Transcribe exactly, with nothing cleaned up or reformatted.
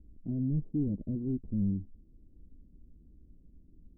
I miss you at every turn.